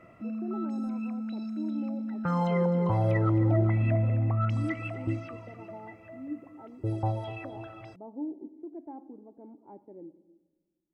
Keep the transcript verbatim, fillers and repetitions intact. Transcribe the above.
बहु उत्सुकतापूर्वकम् आचरन्ति।